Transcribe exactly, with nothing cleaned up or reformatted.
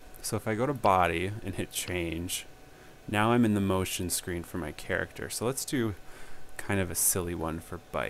So if I go to body and hit change, now I'm in the motion screen for my character. So let's do kind of a silly one for bike.